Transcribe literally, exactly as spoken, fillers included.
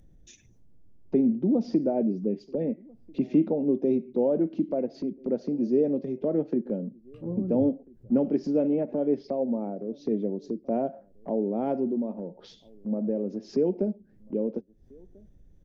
Tem duas cidades da Espanha que ficam no território que, por assim dizer, é no território africano. Então, não precisa nem atravessar o mar, ou seja, você está ao lado do Marrocos. Uma delas é Ceuta e a outra